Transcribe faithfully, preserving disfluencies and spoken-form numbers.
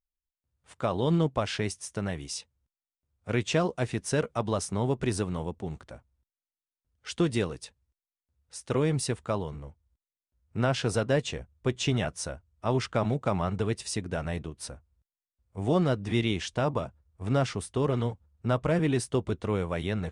В колонну по шесть становись! Рычал офицер областного призывного пункта. Что делать? Строимся в колонну. Наша задача — подчиняться, а уж кому командовать всегда найдутся. Вон от дверей штаба в нашу сторону направили стопы трое военных